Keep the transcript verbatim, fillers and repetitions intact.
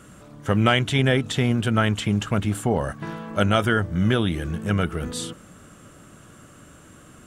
From nineteen eighteen to nineteen twenty-four, another million immigrants.